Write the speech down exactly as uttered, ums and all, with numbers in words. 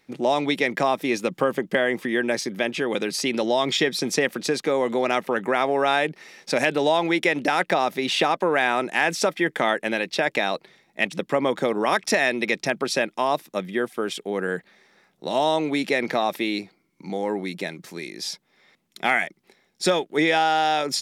Long weekend coffee is the perfect pairing for your next adventure, whether it's seeing the long ships in San Francisco or going out for a gravel ride. So head to long weekend dot coffee, shop around, add stuff to your cart, and then at checkout, enter the promo code rock ten to get ten percent off of your first order. Long weekend coffee, more weekend, please. All right. So we uh,